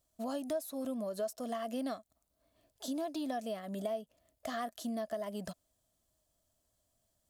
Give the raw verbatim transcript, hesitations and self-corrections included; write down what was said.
वैध सोरुम हो जस्तो लागेन। किन डिलरले हामीलाई कार किन्नका लागि